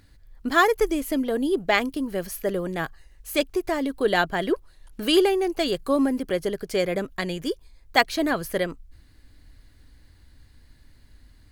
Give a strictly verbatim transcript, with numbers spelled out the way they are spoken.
భారతదేశంలోని బ్యాంకింగ్ వ్యవస్థలో ఉన్న శక్తి తాలూకు లాభాలు వీలైనంత ఎక్కువ మంది ప్రజలకు చేరడం అనేది తక్షణ అవసరం.